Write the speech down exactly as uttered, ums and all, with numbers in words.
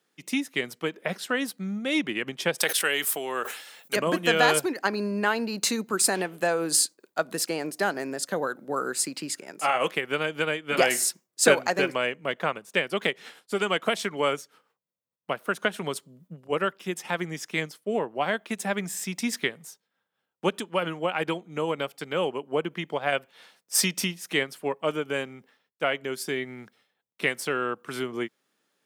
C T scans, but X-rays maybe. I mean, chest X-ray for pneumonia. Yeah, but the vast majority, I mean, ninety-two percent of those of the scans done in this cohort were C T scans. Ah, okay. Then I then I then yes. I so then, I think then my my comment stands. Okay. So then my question was, my first question was, what are kids having these scans for? Why are kids having C T scans? What do I mean? What I don't know enough to know, but what do people have C T scans for other than diagnosing cancer, presumably?